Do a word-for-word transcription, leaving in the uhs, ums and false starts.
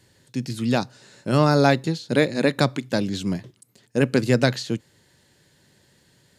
αυτή τη δουλειά. Ενώ αλάκες, ρε, ρε καπιταλισμέ. Ρε παιδιά, εντάξει.